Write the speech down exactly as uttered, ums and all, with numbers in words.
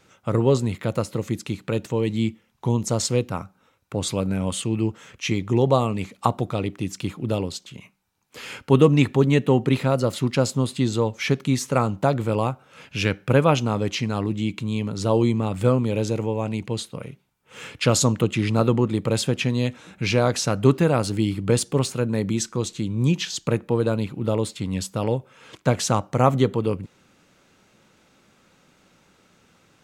rôznych katastrofických predpovedí konca sveta, posledného súdu či globálnych apokalyptických udalostí. Podobných podnetov prichádza v súčasnosti zo všetkých strán tak veľa, že prevažná väčšina ľudí k ním zaujíma veľmi rezervovaný postoj. Časom totiž nadobudli presvedčenie, že ak sa doteraz v ich bezprostrednej blízkosti nič z predpovedaných udalostí nestalo, tak sa pravdepodobne